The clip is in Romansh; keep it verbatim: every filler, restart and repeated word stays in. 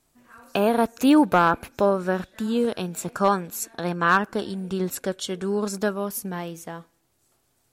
Era tiu bab po vertir enzacons, remarca in dils catschadurs davos meisa.